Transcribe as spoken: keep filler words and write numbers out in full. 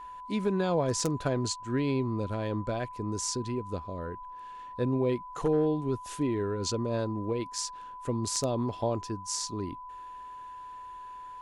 Even now I sometimes dream that I am back in the city of the heart, and wake cold with fear as a man wakes from some haunted sleep.